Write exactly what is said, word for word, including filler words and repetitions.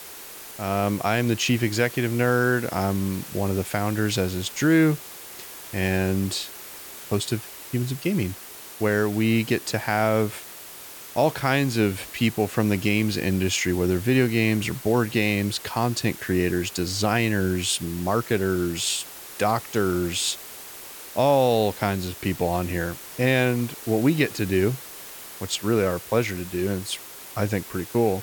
Um, I am the Chief Executive Nerd. I'm one of the founders, as is Drew, and host of Humans of Gaming, where we get to have all kinds of people from the games industry, whether video games or board games, content creators, designers, marketers, doctors, all kinds of people on here. And what we get to do, what's really our pleasure to do, and it's, I think, pretty cool,